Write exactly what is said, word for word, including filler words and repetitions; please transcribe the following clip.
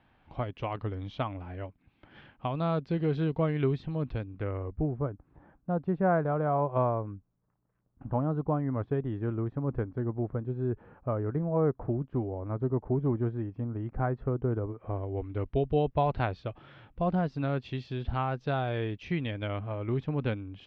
快抓个人上来哦。好，那这个是关于 Lewis Hamilton 的部分。那接下来聊聊呃。同样是关于 Mercedes 就是 Lewis Hamilton 这个部分，就是呃有另外一位苦主哦，那这个苦主就是已经离开车队的呃我们的波波 Bottas 哦。Bottas 呢，其实他在去年呢，呃 Lewis Hamilton